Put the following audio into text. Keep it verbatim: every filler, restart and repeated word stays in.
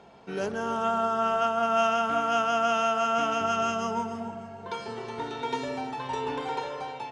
لنا